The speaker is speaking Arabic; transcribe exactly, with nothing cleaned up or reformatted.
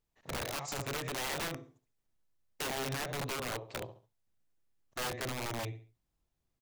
احسن فريق في العالم اللي هياخد دوري ابطال، هيكونوا مين؟